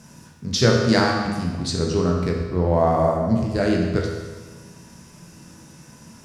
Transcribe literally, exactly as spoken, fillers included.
in certi ambiti in cui si ragiona anche proprio a migliaia di persone